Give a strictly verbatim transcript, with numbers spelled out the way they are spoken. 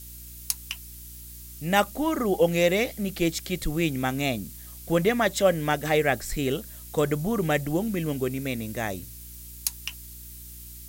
Nakuru ong'ere nikech kit winy mang'eny, kuonde machon mag Hyrax Hill, kod bur maduong' miluongo ni Menengai.